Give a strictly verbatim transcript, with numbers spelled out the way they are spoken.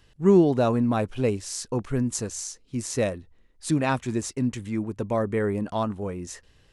"Rule thou in my place, O princess," he said, soon after this interview with the barbarian envoys.